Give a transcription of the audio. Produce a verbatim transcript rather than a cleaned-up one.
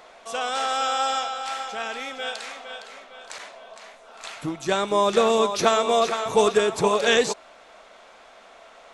تو جمال و کمال خودتو عشق